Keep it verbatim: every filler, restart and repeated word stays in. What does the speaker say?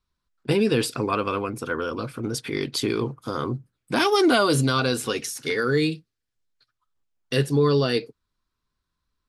Maybe there's a lot of other ones that I really love from this period too. Um, that one though is not as like scary. It's more like